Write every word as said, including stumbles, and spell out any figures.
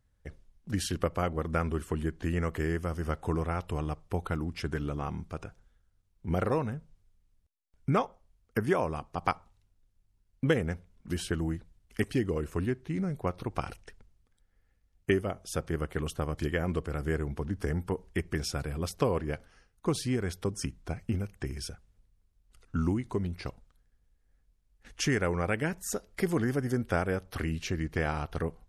disse il papà guardando il fogliettino che Eva aveva colorato alla poca luce della lampada. Marrone? No, è viola, papà. Bene, disse lui, e piegò il fogliettino in quattro parti. Eva sapeva che lo stava piegando per avere un po' di tempo e pensare alla storia, così restò zitta in attesa. Lui cominciò. C'era una ragazza che voleva diventare attrice di teatro.